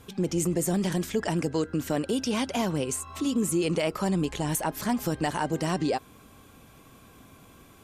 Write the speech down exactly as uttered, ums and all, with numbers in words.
Mit diesen besonderen Flugangeboten von Etihad Airways fliegen Sie in der Economy Class ab Frankfurt nach Abu Dhabi.